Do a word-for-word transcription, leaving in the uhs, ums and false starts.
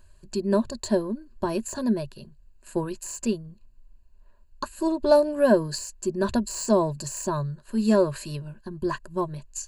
It did not atone by its honey-making for its sting. A full-blown rose did not absolve the sun for yellow fever and black vomit.